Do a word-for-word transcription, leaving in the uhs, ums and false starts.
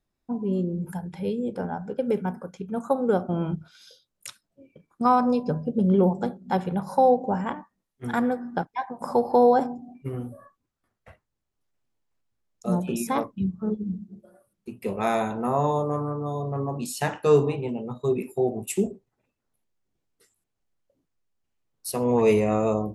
Không vì mình cảm thấy như kiểu là với cái bề mặt của thịt nó không được ngon như kiểu khi mình luộc ấy, tại vì nó khô quá, Ừ. ăn nó cảm giác nó khô khô ấy, Ừ. Ờ, nó bị thì sát nó nhiều hơn. thì kiểu là nó nó nó nó nó nó bị sát cơm ấy nên là nó hơi bị khô một chút. Xong rồi ờ,